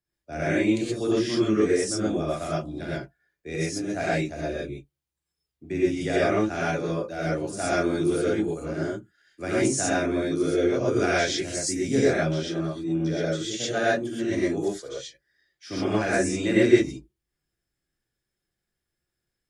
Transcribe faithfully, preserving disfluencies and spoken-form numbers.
برای اینکه خودشون رو به اسم موفق بودن، به اسم تایید طلبی به دیگران در واقع سرمایه گذاری بکنن و این سرمایه گذاری ها به ورشکستگی روانشناختی منجر بشه، چقدر میتونه نگفت باشه. شما هزینه بدی